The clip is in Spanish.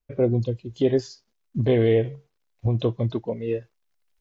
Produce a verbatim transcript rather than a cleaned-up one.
Pregunta qué quieres beber junto con tu comida.